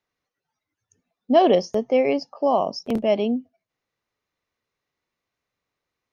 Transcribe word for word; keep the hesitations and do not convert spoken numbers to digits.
Notice that there is clause embedding